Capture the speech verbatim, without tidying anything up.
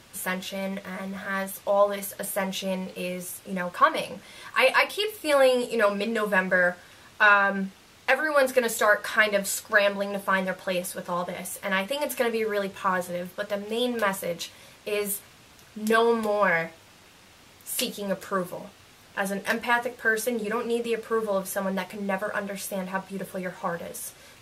ascension and has all this ascension is, you know, coming. I, I keep feeling, you know, mid-November, um, everyone's going to start kind of scrambling to find their place with all this. And I think it's going to be really positive. But the main message is no more seeking approval. As an empathic person, you don't need the approval of someone that can never understand how beautiful your heart is.